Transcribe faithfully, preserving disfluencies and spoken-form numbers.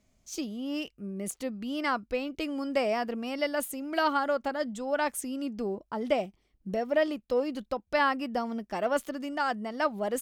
ಶ್ಶೀ! Mister bean ಆ painting ಮುಂದೆ ಅದ್ರ್ ಮೇಲೆಲ್ಲ ಸಿಂಬ್ಳ ಹಾರೋ ಥರ ಜೋರಾಗ್ ಸೀನಿದ್ದೂ ಅಲ್ದೇ ಬೆವ್ರಲ್ಲಿ ತೊಯ್ದು ತೊಪ್ಪೆ ಆಗಿದ್ದ್ ಅವ್ನ್ ಕರವಸ್ತ್ರದಿಂದ ಅದ್ನೆಲ್ಲ ಒರೆಸ್ತಿದ್ದ.